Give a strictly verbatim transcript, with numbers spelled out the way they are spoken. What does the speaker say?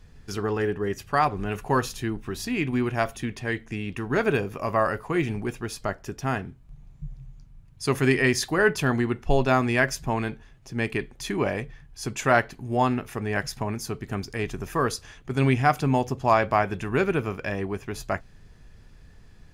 is a related rates problem. And of course, to proceed, we would have to take the derivative of our equation with respect to time. So for the a squared term, we would pull down the exponent to make it two a, subtract one from the exponent, so it becomes a to the first, but then we have to multiply by the derivative of a with respect